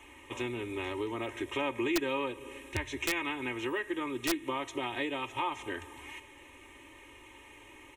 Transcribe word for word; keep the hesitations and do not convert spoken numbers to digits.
And uh, we went up to Club Lido at Texarkana, and there was a record on the jukebox by Adolf Hoffner.